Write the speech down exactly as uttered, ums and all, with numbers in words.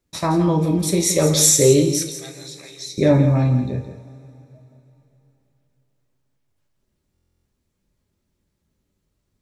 Passar um novo, não sei se é o seis que vai lançar esse ano ainda.